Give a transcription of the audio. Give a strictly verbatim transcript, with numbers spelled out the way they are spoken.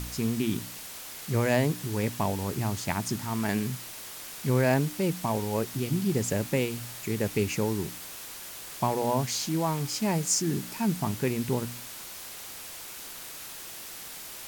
经历。有人以为保罗要辖制他们，有人被保罗严厉的责备，觉得被羞辱。保罗希望下一次探访哥林多